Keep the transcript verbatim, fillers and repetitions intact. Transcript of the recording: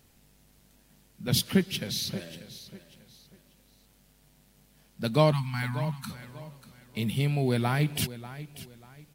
The scripture says, the God of my rock, in him will I trust.